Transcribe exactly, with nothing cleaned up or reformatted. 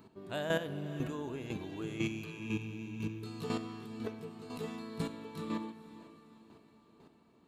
and going away.